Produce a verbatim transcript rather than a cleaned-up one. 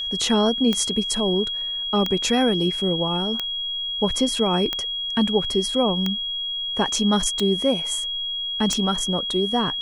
The child needs to be told, arbitrarily for a while, what is right and what is wrong, that he must do this and he must not do that.